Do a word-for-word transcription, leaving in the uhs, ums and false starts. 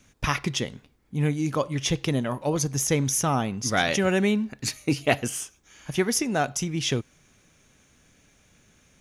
packaging. You know, you got your chicken in, or always had the same signs. Right. Do you know what I mean? Yes. Have you ever seen that T V show?